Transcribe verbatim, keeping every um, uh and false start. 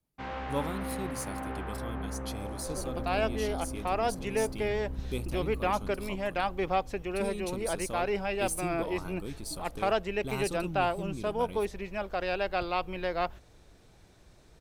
واقعا خیلی سخته که بخوایم از چهل و سه سال बताया پای कि شخصیت अठारह जिले के استانبولیستی जो भी بهترین डाक کارشون कर्मी हैं, انتخاب डाक کنیم. विभाग से जुड़े हैं, توی این जो भी چهل و سه अधिकारी سال हैं या استیم با इस آهنگایی که ساخته अठारह जिले की जो لحظات जनता है, उन مهمی رو सबों को برای इस रीजनल कार्यालय का लाभ मिलेगा.